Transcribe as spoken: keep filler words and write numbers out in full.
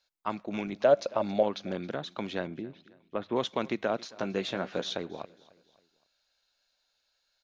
Amb comunitats amb molts membres, com ja hem vist, les dues quantitats tendeixen a fer-se iguals.